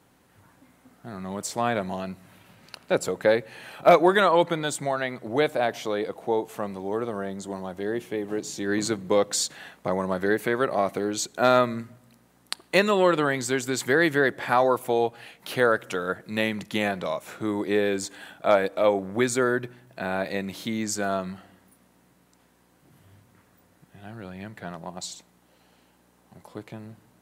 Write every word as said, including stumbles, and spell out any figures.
I don't know what slide I'm on. That's okay. Uh, we're going to open this morning with actually a quote from The Lord of the Rings, one of my very favorite series of books by one of my very favorite authors. Um, in The Lord of the Rings, there's this very, very powerful character named Gandalf, who is a, a wizard, uh, and he's... Um, and I really am kind of lost. I'm clicking...